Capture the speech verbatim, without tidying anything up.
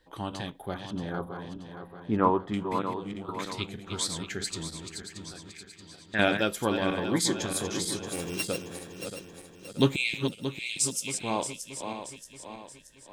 content questionnaire, you know, do people take a personal interest in it? Uh, that's where a lot of our research on social support is. So, looking, looking, well,